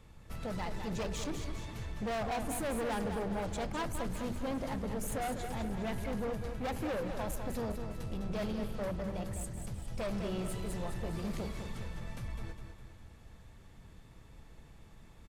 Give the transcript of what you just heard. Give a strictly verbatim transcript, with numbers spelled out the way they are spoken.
that ejection. The officer will undergo more checkups and treatment at the Research and Referral Hospital in Delhi for the next ten days is what we're being told.